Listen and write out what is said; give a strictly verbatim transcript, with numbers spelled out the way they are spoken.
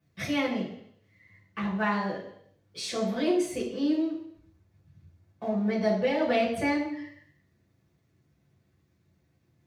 הכי אני. אבל שוברים שיאים, או מדבר בעצם